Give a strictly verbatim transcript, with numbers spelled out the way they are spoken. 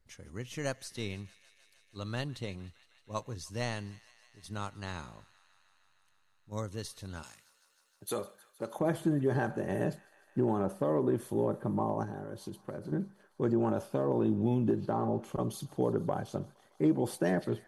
Richard Epstein lamenting what was then is not now. More of this tonight. So the question that you have to ask, do you want a thoroughly flawed Kamala Harris as president, or do you want a thoroughly wounded Donald Trump supported by some able staffers